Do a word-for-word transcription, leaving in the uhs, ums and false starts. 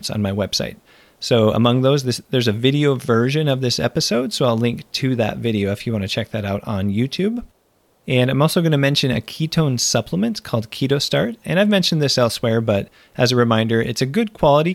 on my website. So among those, this, there's a video version of this episode, so I'll link to that video if you want to check that out on YouTube. And I'm also going to mention a ketone supplement called Keto Start. And I've mentioned this elsewhere, but as a reminder, it's a good quality